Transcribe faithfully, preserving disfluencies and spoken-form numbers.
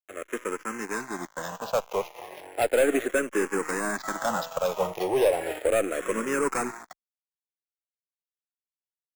el artista de San Miguel, de diferentes actos, atraer visitantes de localidades cercanas para que contribuyan a mejorar la economía local